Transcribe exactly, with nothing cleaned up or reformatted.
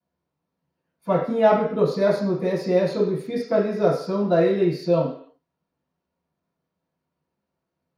Fachin abre processo no T S E sobre fiscalização da eleição.